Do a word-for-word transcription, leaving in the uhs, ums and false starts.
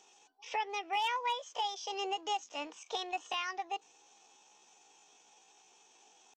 From the railway station in the distance came the sound of the